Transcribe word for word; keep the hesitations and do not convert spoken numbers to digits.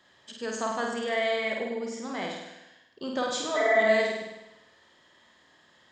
Porque eu só fazia, eh, o ensino médio. Então tinha um outro colégio que